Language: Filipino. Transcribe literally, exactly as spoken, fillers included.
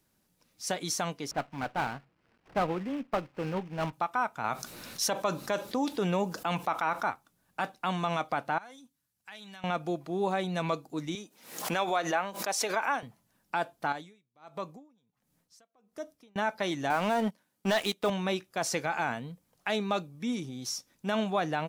Sa isang kisap-mata, kahuling pagtunog ng pakakak sapagkat tutunog ang pakakak at ang mga patay ay nangabubuhay na mag-uli na walang kasiraan at tayo'y babaguhin sapagkat kinakailangan na itong may kasiraan ay magbihis ng walang